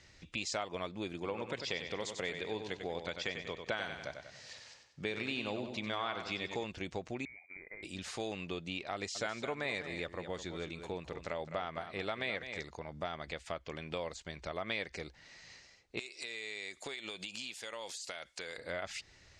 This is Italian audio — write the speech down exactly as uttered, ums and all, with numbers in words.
I P salgono al due virgola uno per cento, lo spread oltre quota centottanta. Berlino, ultimo margine contro i populisti. Il fondo di Alessandro Merli a proposito dell'incontro tra Obama e la Merkel, con Obama che ha fatto l'endorsement alla Merkel, e eh, quello di Guy Verhofstadt eh,